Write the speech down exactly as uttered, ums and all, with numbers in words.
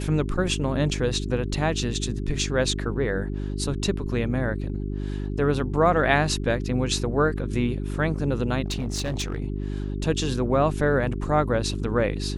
from the personal interest that attaches to the picturesque career, so typically American. There is a broader aspect in which the work of the Franklin of the nineteenth century touches the welfare and progress of the race.